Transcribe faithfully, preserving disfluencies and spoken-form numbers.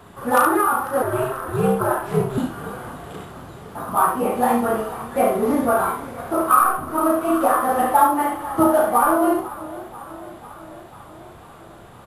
नाना अफसर ने ये करप्शन की। बाकी हेडलाइन बनी, टेलीविजन बना, तो आप समझते क्या कर सकता हूँ मैं? तो अखबारों में